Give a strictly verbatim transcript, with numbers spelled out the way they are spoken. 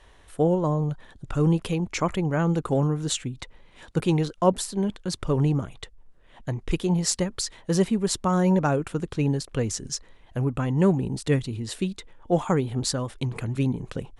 Before long, the pony came trotting round the corner of the street, looking as obstinate as pony might, and picking his steps as if he were spying about for the cleanest places, and would by no means dirty his feet or hurry himself inconveniently.